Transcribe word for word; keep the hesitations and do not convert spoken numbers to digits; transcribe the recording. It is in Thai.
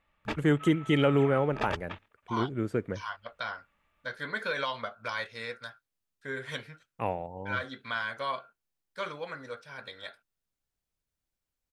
ฟิลกินกินแล้วรู้ไหมว่ามันต่างกันรู้ต่างรู้สึกไหมต่างครับต่างแต่คือไม่เคยลองแบบ blind taste นะคือเห็นอ๋อเวลาหยิบมาก็ก็รู้ว่ามันมีรสชาติอย่างเงี้ย